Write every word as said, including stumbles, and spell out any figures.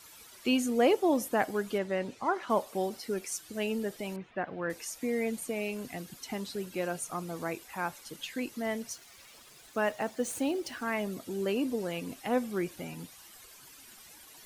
These labels that we're given are helpful to explain the things that we're experiencing and potentially get us on the right path to treatment. But at the same time, labeling everything